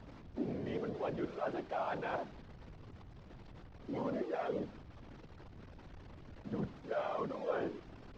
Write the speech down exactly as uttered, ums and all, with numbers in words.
นี่มันควรหยุดราชการนะอยู่ในยังหยุดยาวหน่อย